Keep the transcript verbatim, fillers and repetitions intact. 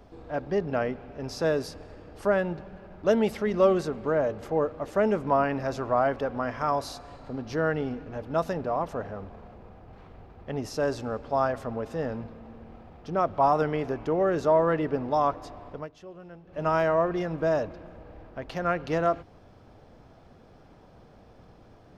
at midnight and says, "Friend, lend me three loaves of bread, for a friend of mine has arrived at my house from a journey and have nothing to offer him." And he says in reply from within, "Do not bother me, the door has already been locked, and my children and I are already in bed. I cannot get up